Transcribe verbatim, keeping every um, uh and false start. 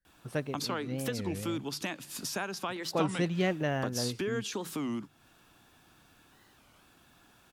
O sea que I'm sorry, breve, physical breve. food will stand, f- satisfy your ¿Cuál stomach, sería la, but la spiritual food